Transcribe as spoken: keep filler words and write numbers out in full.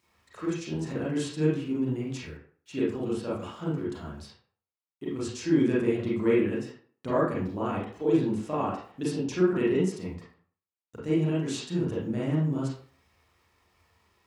Christians had understood human nature, she had told herself a hundred times. It was true that they had degraded it, darkened light, poisoned thought, misinterpreted instinct, but they had understood that man must